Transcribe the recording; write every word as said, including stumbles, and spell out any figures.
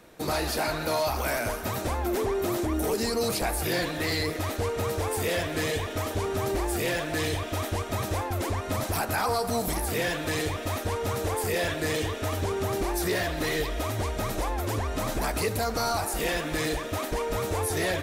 Maisha ndoa kujirusha siendi, siendi, siendi. Hata wavuvi siendi, siendi, siendi. Na kitambaa siendi, siendi.